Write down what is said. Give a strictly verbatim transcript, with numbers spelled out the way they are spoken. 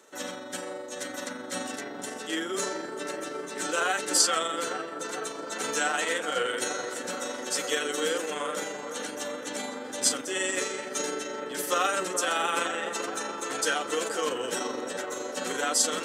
You, you're like the sun, and I am earth, together we're one. Someday, your fire will die, and I'll grow cold, without sun.